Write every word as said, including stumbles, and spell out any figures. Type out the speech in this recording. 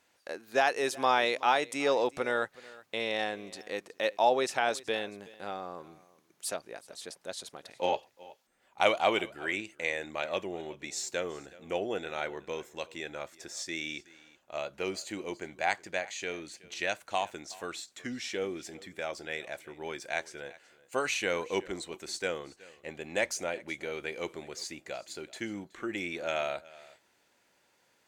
that is my ideal opener, and it it always has been. Um, so yeah, that's just that's just my take. Oh, I, I would agree. And my other one would be Stone. Nolan and I were both lucky enough to see uh, those two open back-to-back shows. Jeff Coffin's first two shows in two thousand eight after Roy's accident. First show opens with the Stone, and the next night we go, they open with Seek Up. So two pretty. Uh,